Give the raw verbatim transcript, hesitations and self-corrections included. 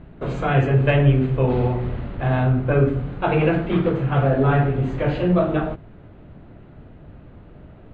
As a venue for um, both having enough people to have a lively discussion, but not